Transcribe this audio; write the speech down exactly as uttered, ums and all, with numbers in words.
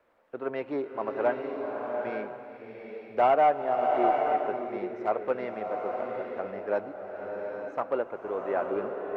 එතකොට මේකේ මම කරන්නේ මේ ධාරා නියාමකයේ මේ සර්පණය මේ ප්‍රතිචලනය කරද්දී සඵල ප්‍රතිරෝධය අඩු වෙනවා.